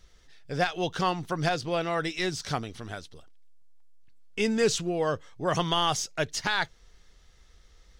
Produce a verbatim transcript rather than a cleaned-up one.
that will come from Hezbollah and already is coming from Hezbollah. In this war where Hamas attacked